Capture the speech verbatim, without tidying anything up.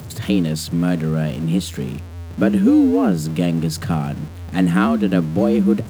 heinous murderer in history. But who was Genghis Khan, and how did a boyhood